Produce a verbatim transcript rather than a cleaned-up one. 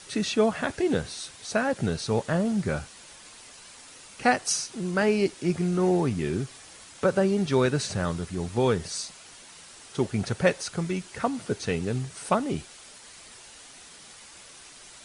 Notice your happiness, sadness or anger. Cats may ignore you, but they enjoy the sound of your voice. Talking to pets can be comforting and funny.